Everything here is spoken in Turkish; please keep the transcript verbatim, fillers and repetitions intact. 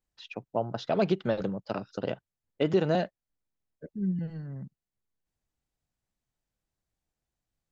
Çok bambaşka ama gitmedim o taraflara ya. Edirne, hmm,